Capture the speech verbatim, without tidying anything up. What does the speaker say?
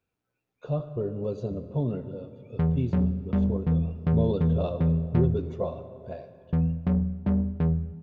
Cockburn was an opponent of appeasement before the Molotov–Ribbentrop Pact.